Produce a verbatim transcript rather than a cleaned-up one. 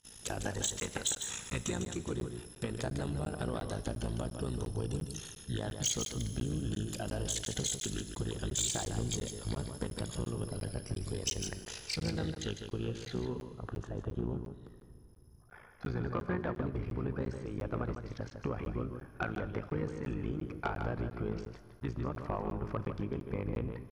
আধাৰ status এতিয়া আমি কি কৰিম পেন কাৰ্ড নাম্বাৰ আৰু আধাৰ কাৰ্ড নাম্বাৰটো আমি বহাই দিম ইয়াৰ পিছত ভিউ লিংক আধাৰ ষ্টেটাছ ক্লিক কৰি আমি চাই লম যে আমাৰ পেন কাৰ্ডৰ লগত আধাৰ কাৰ্ড লিংক হৈ আছে নাই সদায় আমি চেক কৰি আছো আপুনি চাই থাকিব তো যেনেকৈ ফ্ৰেণ্ড আপুনি দেখিবলৈ পাইছে ইয়াত আমাৰ ষ্টেটাছটো আহি গ'ল আৰু ইয়াত দেখুৱাই আছে link Aadhaar request is not found for the given payment